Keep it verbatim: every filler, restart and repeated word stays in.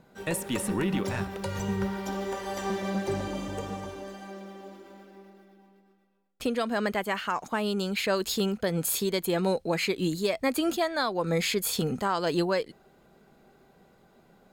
エスビーエス Radio App听众朋友们大家好，欢迎您收听本期的节目，我是雨夜。那今天呢，我们是请到了一位